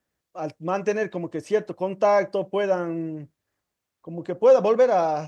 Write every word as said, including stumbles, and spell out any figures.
al mantener como que cierto contacto, puedan, como que pueda volver a,